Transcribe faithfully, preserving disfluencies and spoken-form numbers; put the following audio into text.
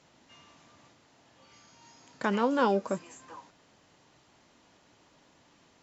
канал наука